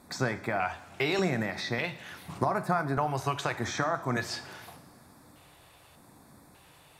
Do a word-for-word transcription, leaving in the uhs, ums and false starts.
It's like uh, alien-ish, eh? A lot of times it almost looks like a shark when it's